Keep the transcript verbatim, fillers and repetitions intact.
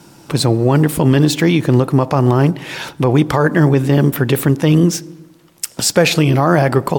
It was a wonderful ministry. You can look them up online. But we partner with them for different things, especially in our agriculture.